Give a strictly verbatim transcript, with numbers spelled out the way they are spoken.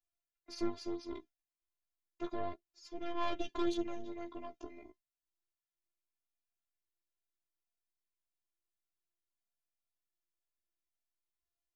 そうそうそう。だから、それは理解じゃないんじゃないかなと思う。